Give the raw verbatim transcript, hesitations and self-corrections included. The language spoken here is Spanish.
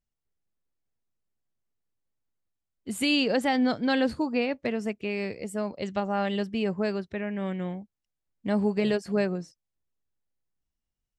Sí, o sea, no, no los jugué, pero sé que eso es basado en los videojuegos, pero no, no, no jugué los juegos.